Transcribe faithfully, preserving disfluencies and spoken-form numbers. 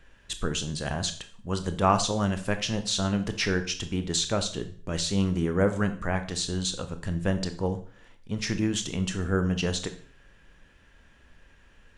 These persons asked, was the docile and affectionate son of the Church to be disgusted by seeing the irreverent practices of a conventicle introduced into her majestic